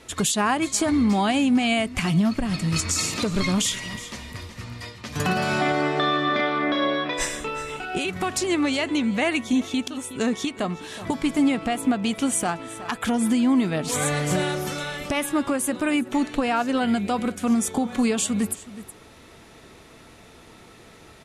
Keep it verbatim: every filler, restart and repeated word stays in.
Košarića, moje ime je Tanja Obradović. Dobrodošli. I počinjemo jednim velikim hitl, hitom. U pitanju je pesma Beatlesa Across the Universe. Pesma koja se prvi put pojavila na dobrotvornom skupu još u decembru